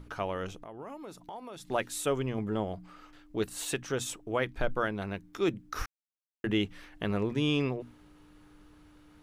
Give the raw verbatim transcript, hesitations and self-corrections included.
colors. Aroma is almost like Sauvignon Blanc with citrus, white pepper, and then a good crudity and a lean